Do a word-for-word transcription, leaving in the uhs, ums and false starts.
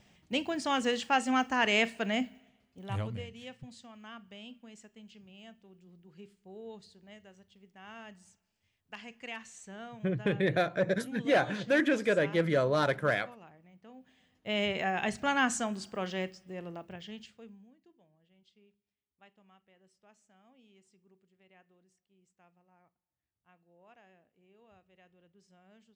nem condição, às vezes, de fazer uma tarefa, né? E lá Realmente. Poderia funcionar bem com esse atendimento, do, do reforço, né, das atividades, da recreação. Da, yeah, yeah. they're just going to give you a lot of crap. Escolar, né? Então, é, a, a explanação dos projetos dela lá para a gente foi muito bom. A gente vai tomar pé da situação e esse grupo de vereadores que estava lá agora, eu, a vereadora dos Anjos,